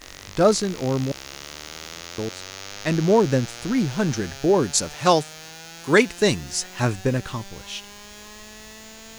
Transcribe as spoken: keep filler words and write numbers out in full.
dozen or more and more than three hundred boards of health, great things have been accomplished.